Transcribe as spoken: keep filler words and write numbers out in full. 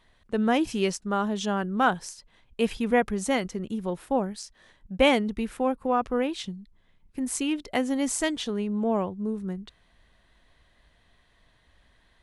The mightiest Mahajan must, if he represent an evil force, bend before cooperation, conceived as an essentially moral movement.